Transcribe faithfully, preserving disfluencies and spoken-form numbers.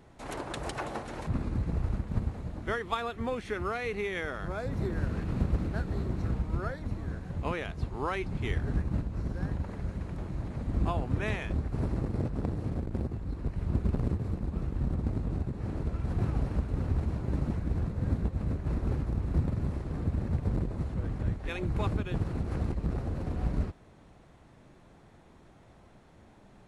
Very violent motion right here. Right here. That means right here. Oh yeah, it's right here. Exactly. Oh man. Getting buffeted.